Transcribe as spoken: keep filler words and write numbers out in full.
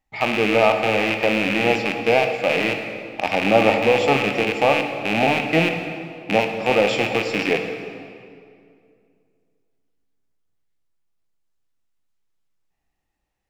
الحمد لله اخويا ايه كان ليه ناس وبتاع فايه اخدناه ب حداشر بتليفون وممكن ناخد عشرين كرسي زياده.